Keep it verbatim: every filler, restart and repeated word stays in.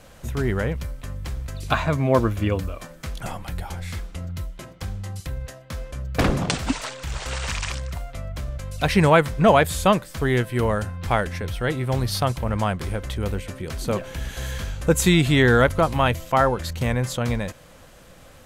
Three, right? I have more revealed though. Oh my gosh. Actually, no, I've no, I've sunk three of your pirate ships, right? You've only sunk one of mine, but you have two others revealed. So yeah. Let's see here. I've got my fireworks cannon, so I'm gonna